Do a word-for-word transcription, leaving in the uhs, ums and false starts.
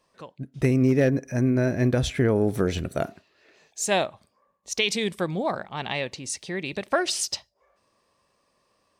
Cool. They need an, an uh, industrial version of that. So stay tuned for more on IoT security. But first,